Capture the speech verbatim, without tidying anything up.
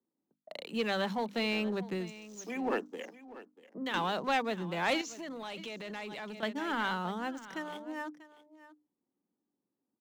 you know, the whole thing with this. We weren't there. No, I, I wasn't there. I just didn't like it, and I, I was like, oh, I was kind of, you know,